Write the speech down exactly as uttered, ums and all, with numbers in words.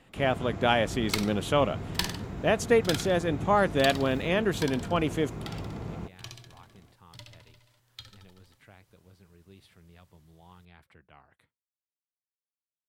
Catholic Diocese in Minnesota. That statement says in part that when Anderson in twenty fifteen... Yeah, rockin' Tom Petty. And it was a track that wasn't released from the album Long After Dark.